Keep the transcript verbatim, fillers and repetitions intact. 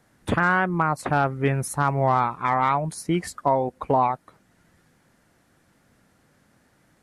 Time must have been somewhere around six o'clock.